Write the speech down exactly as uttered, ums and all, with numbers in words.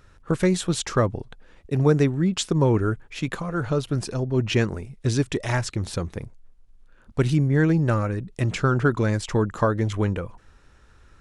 Her face was troubled, and when they reached the motor, she caught her husband's elbow gently, as if to ask him something. But he merely nodded and turned her glance toward Cargan's window.